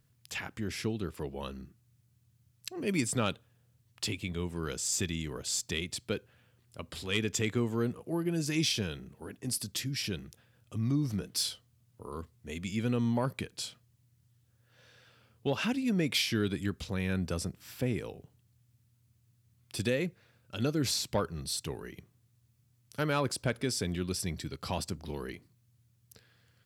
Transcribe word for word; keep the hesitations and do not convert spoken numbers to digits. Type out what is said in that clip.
tap your shoulder for one. Maybe it's not taking over a city or a state, but a play to take over an organization or an institution, a movement, or maybe even a market. Well, how do you make sure that your plan doesn't fail? Today, another Spartan story. I'm Alex Petkus, and you're listening to The Cost of Glory.